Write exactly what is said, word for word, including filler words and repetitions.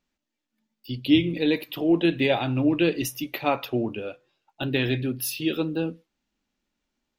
Die Gegenelektrode der Anode ist die Kathode, an der reduzierende